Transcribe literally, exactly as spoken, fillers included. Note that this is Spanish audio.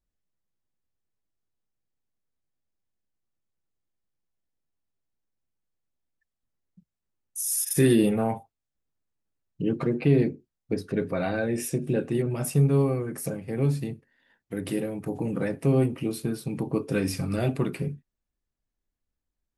Sí, no. Yo creo que pues preparar ese platillo, más siendo extranjero, sí requiere un poco un reto, incluso es un poco tradicional porque